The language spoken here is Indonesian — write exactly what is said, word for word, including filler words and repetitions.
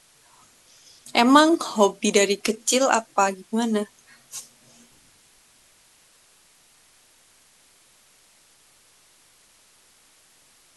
Emang hobi dari kecil apa gimana?